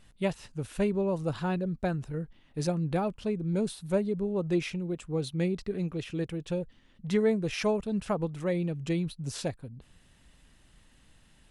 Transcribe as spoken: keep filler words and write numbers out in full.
Yet the fable of the Highland Panther is undoubtedly the most valuable addition which was made to English literature during the short and troubled reign of James the Second.